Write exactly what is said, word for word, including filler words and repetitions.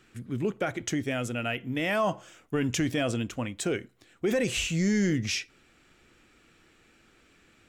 We've looked back at two thousand eight. Now we're in two thousand twenty-two. We've had a huge